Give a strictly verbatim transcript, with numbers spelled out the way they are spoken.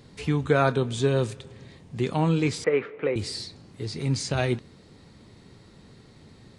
Fugard observed, the only safe place is inside